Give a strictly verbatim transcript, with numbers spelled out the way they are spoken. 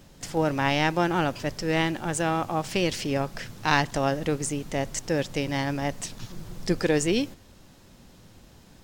formájában alapvetően az a, a férfiak által rögzített történelmet tükrözi.